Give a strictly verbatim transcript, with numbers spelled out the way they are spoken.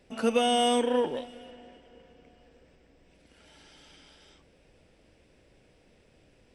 أكبر